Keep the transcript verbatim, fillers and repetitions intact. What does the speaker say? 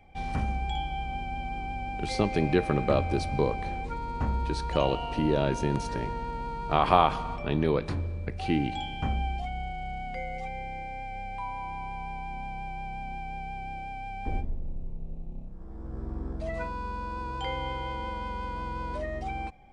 There's something different about this book. Just call it P I's instinct. Aha! I knew it. A key.